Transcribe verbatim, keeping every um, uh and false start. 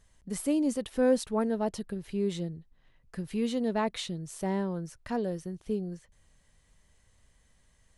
The scene is at first one of utter confusion, confusion of actions, sounds, colors, and things.